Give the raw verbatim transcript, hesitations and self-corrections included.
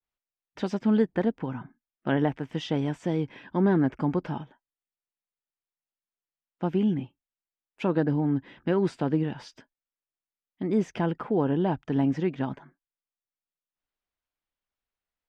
Trots att hon litade på dem var det lätt att försäga sig om ämnet kom på tal. Vad vill ni? Frågade hon med ostadig röst. En iskall kåre löpte längs ryggraden.